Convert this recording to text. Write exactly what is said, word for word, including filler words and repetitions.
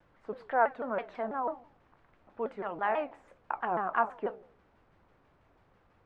subscribe to my channel, put your likes, uh, ask your